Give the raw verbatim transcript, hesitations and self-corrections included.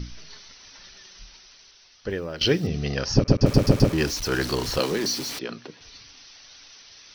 В приложении меня соответствовали голосовые ассистенты.